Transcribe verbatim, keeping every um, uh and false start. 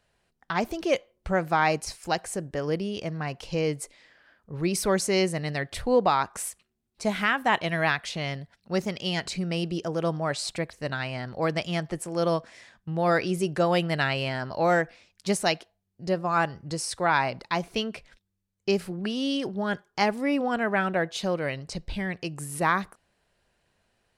I think it provides flexibility in my kids' resources and in their toolbox to have that interaction with an aunt who may be a little more strict than I am, or the aunt that's a little more easygoing than I am, or just like Devon described. I think if we want everyone around our children to parent exactly